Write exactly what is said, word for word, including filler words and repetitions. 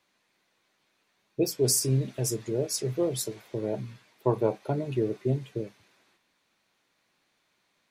This was seen as a dress rehearsal for them for the upcoming European tour.